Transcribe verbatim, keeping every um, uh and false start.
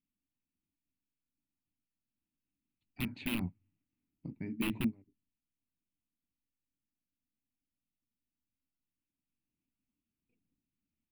अच्छा, पता है, देखूंगा।